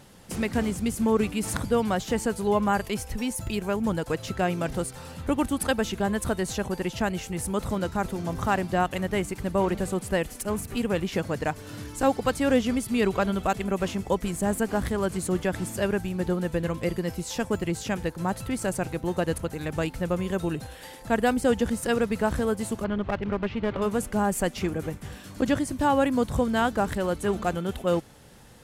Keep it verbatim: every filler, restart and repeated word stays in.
მექანიზმის მორიგის სხდომა შესაძლოა მარტის თვის პირველ მონაკვეთში გაიმართოს. Როგორც უწყებაში განაცხადეს, შეხვედრის ჩანიშვნის მოთხოვნა ქართულმა მხარემ დააყენა და ეს იქნება ორი ათას ოცდაერთი წელს პირველი შეხვედრა. საოკუპაციო რეჟიმის მიერ უკანონო პატიმრობაში მყოფი ზაზა გახელაძის ოჯახის წევრები იმედოვნებენ, რომ ერგნეთის შეხვედრის შემდეგ მათთვის სასარგებლო გადაწყვეტილება იქნება მიღებული. გარდა ამისა, ოჯახის წევრები გახელაძის უკანონო პატიმრობაში დატოვებას გაასაჩივრებენ. ოჯახის მთავარი მოთხოვნაა გახელაძე უკანონო ტყვეობა